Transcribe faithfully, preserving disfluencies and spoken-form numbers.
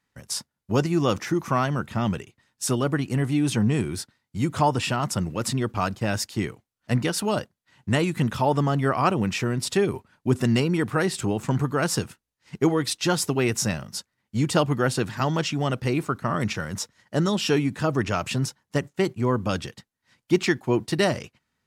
Whether you love true crime or comedy, celebrity interviews or news, you call the shots on what's in your podcast queue. And guess what? Now you can call them on your auto insurance too with the Name Your Price tool from Progressive. It works just the way it sounds. You tell Progressive how much you want to pay for car insurance, and they'll show you coverage options that fit your budget. Get your quote today